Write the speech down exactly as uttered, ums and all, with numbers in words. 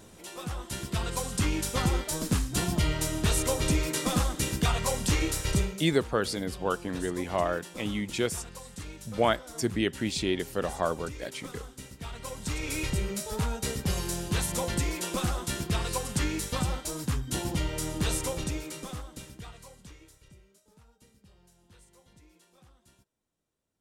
Either person is working really hard, and you just want to be appreciated for the hard work that you do.